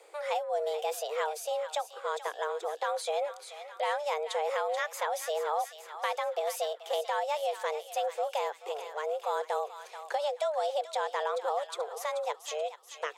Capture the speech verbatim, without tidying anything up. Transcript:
喺會面嘅時候，先祝賀特朗普當選，兩人隨後握手示好。拜登表示期待一月份政府嘅平穩過渡，佢亦都會協助特朗普重新入主白